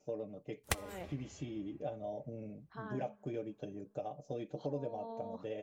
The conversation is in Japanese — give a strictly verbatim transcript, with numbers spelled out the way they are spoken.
ころの結構はい。厳しい、あの、うん、ブラッはい。ク寄りというか、そういうところでもあったのはで、